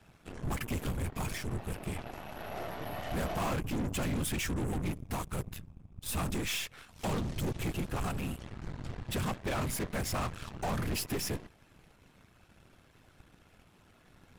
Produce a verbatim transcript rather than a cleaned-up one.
मटके का व्यापार शुरू करके। व्यापार की ऊंचाइयों से शुरू होगी ताकत, साजिश और धोखे की कहानी, जहां प्यार से पैसा और रिश्ते से